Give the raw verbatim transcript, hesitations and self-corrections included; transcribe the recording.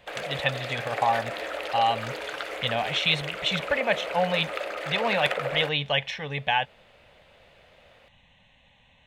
intended to do her harm. Um, you know, she's she's pretty much only the only like really like truly bad